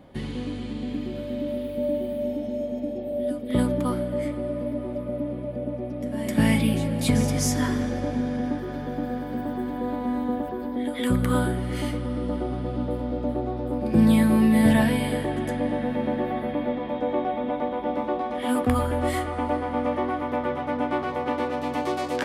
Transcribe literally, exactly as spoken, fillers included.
Любовь творит чудеса. Любовь не умирает. Любовь